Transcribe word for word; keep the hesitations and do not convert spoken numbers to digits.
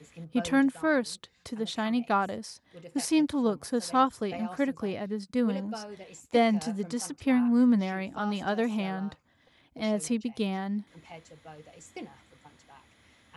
He turned first to the shiny goddess, who seemed to look so softly and critically at his doings, then to the disappearing luminary on the other hand, and as he began,